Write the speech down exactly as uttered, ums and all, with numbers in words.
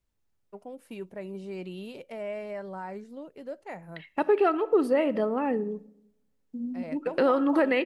Eu confio pra ingerir é Laszlo e Doterra. É porque eu nunca usei da Laszlo. É, Nunca- é um Eu bom nunca nome. nem